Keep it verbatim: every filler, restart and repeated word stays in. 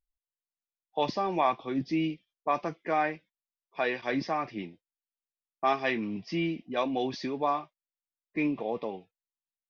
學生話佢知百德街係喺沙田，但係唔知有冇小巴經嗰度